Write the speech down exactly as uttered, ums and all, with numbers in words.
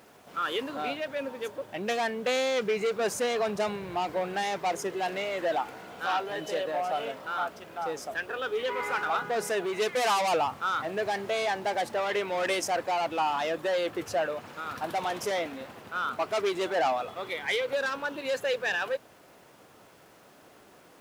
ఎందుకు బీజేపీ ఎందుకు చెప్పు? ఎందుకంటే బీజేపీ వస్తే కొంచెం మాకు ఉన్న పరిస్థితులన్నీ ఇదిలా బీజేపీ రావాలా, ఎందుకంటే అంత కష్టపడి మోడీ సర్కార్ అట్లా అయోధ్య చేయించాడు, అంత మంచిగా అయింది, పక్క బీజేపీ రావాలా. అయోధ్య రామ మందిర్ చేస్తే అయిపోయారా?